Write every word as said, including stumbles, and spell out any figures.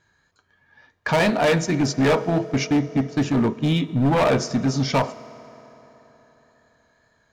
Kein einziges Lehrbuch beschrieb die Psychologie nur als die Wissenschaft.